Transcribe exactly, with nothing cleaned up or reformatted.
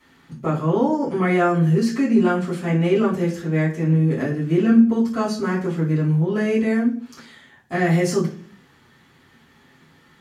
Parool. Marjan Huske, die lang voor Vrij Nederland heeft gewerkt en nu uh, de Willem-podcast maakt over Willem Holleder. Uh, Hessel